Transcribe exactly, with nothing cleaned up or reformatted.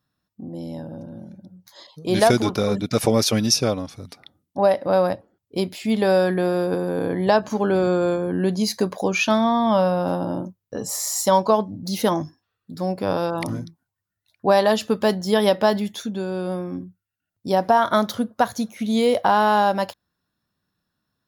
Mais euh... et là, de ta, de ta formation initiale, en fait. Ouais, ouais, ouais. Et puis le, le là pour le, le disque prochain, euh, c'est encore différent. Donc euh, ouais. ouais, là je peux pas te dire, il y a pas du tout de, il y a pas un truc particulier à ma.